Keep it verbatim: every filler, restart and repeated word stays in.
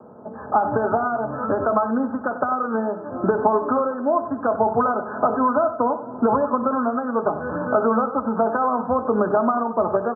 a cerrar esta magnífica tarde de folclore y música popular. Hace un rato, les voy a contar una anécdota. Hace un rato se sacaban fotos, me llamaron para sacar